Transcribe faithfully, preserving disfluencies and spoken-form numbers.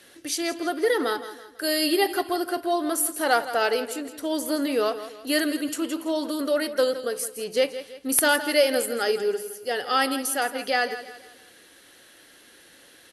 Bir şey yapılabilir ama yine kapalı kapı olması taraftarıyım. Çünkü tozlanıyor. Yarın bir gün çocuk olduğunda orayı dağıtmak isteyecek. Misafire en azından ayırıyoruz. Yani aynı misafir geldi.